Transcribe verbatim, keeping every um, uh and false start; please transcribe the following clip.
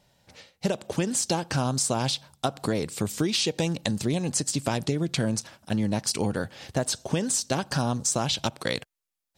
Hit up quince.com slash upgrade for free shipping and three sixty-five day returns on your next order. That's quince.com slash upgrade.